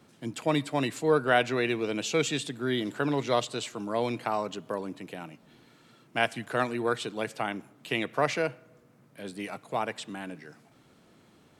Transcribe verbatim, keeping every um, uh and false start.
In twenty twenty-four, graduated with an associate's degree in criminal justice from Rowan College at Burlington County. Matthew currently works at Lifetime King of Prussia as the aquatics manager.